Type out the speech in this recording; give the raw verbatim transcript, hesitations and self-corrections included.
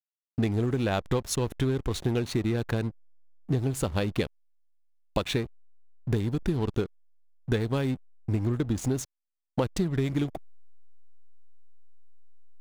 നിങ്ങളുടെ laptop software പ്രശ്നങ്ങൾ ശരിയാക്കാൻ ഞങ്ങൾ സഹായിക്കാം, പക്ഷേ ദൈവത്തെ ഓർത്ത് ദയവായി നിങ്ങളുടെ ബിസിനസ്സ് മറ്റെവിടെയെങ്കിലും